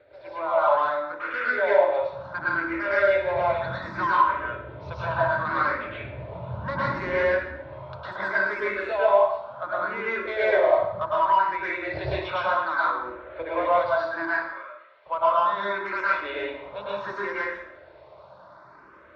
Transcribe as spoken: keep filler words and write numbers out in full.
Тривала період відповідальних сезонів супермаркетів. Next year is going to be the start of a new era of high-speed city train travel for the Great Western Network. When our new city intercity